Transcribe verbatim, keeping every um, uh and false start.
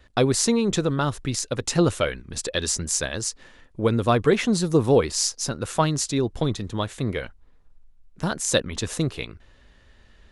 "I was singing to the mouthpiece of a telephone," Mister Edison says, "when the vibrations of the voice sent the fine steel point into my finger. That set me to thinking."